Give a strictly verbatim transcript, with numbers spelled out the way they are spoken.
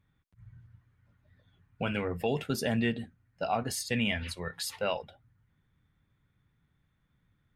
When the revolt was ended, the Augustinians were expelled.